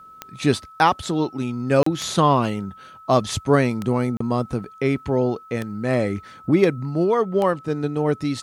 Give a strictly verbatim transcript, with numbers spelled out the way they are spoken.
just absolutely no sign of spring during the month of April and May. We had more warmth in the Northeast